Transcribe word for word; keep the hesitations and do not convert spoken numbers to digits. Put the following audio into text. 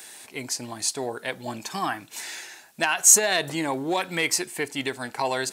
inks in my store at one time. That said, you know, what makes it fifty different colors?